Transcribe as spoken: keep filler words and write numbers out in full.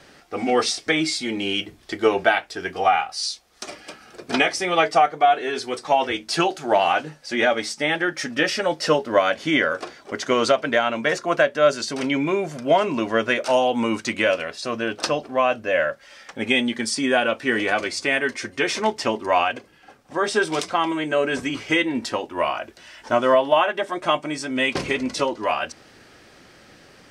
the more space you need to go back to the glass. The next thing we'd like to talk about is what's called a tilt rod. So you have a standard traditional tilt rod here, which goes up and down. And basically what that does is, so when you move one louver, they all move together. So there's a tilt rod there. And again, you can see that up here. You have a standard traditional tilt rod versus what's commonly known as the hidden tilt rod. Now there are a lot of different companies that make hidden tilt rods.